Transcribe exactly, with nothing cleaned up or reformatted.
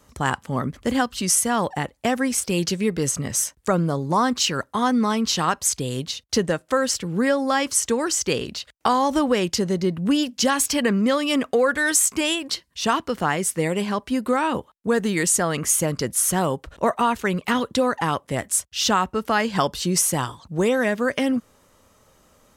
platform that helps you sell at every stage of your business. From the launch your online shop stage to the first real-life store stage, all the way to the did we just hit a million orders stage. Shopify's there to help you grow. Whether you're selling scented soap or offering outdoor outfits, Shopify helps you sell wherever and